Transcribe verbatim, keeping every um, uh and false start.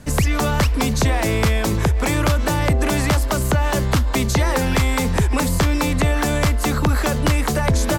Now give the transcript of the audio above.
Красиво отмечаем, природа и друзья спасают от печали. Мы всю неделю этих выходных так ждали.